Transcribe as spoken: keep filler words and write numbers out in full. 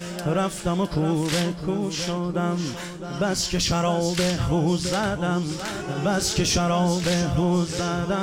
رفتم و کوره کو شدم، بس که شراب هو زدم، بس که شراب هو زدم.